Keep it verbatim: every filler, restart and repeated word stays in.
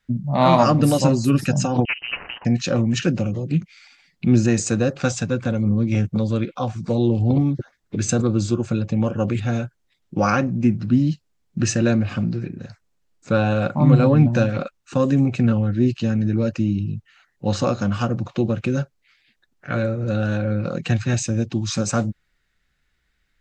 اه بغض النظر بالظبط الظروف كانت بالظبط. صعبه، ما كانتش قوي، مش للدرجه دي، مش زي السادات. فالسادات انا من وجهه نظري افضلهم بسبب الظروف التي مر بها وعدت بيه بسلام الحمد لله. الحمد فلو لله. انت فاضي ممكن اوريك يعني دلوقتي وثائق عن حرب اكتوبر كده، آه، كان فيها السادات وسعد